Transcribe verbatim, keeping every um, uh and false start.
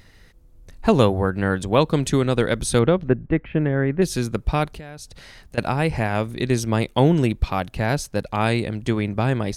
Hello, word nerds. Welcome to another episode of The Dictionary. This is the podcast that I have. It is my only podcast that I am doing by myself.